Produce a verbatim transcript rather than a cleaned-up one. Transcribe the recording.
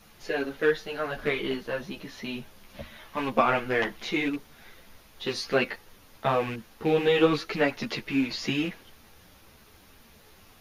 So the first thing on the crate is, as you can see on the bottom, there are two just like um, pool noodles connected to P V C.